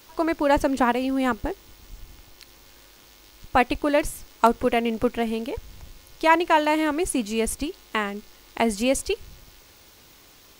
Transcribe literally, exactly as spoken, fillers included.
को मैं पूरा समझा रही हूँ। यहाँ पर पर्टिकुलर्स आउटपुट एंड इनपुट रहेंगे। क्या निकालना है हमें? सी G S T and S G S T.